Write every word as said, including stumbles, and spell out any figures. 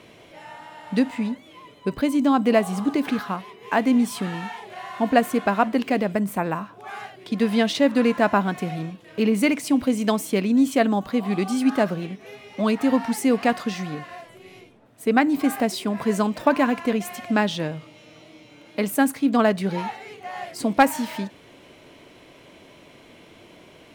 Depuis, le président Abdelaziz Bouteflika a démissionné, remplacé par Abdelkader Ben Salah, qui devient chef de l'État par intérim, et les élections présidentielles initialement prévues le dix-huit avril ont été repoussées au quatre juillet. Ces manifestations présentent trois caractéristiques majeures. Elles s'inscrivent dans la durée, sont pacifiques